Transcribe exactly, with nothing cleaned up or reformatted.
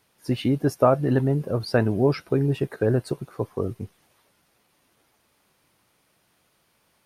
sich jedes Datenelement auf seine ursprüngliche Quelle zurückverfolgen.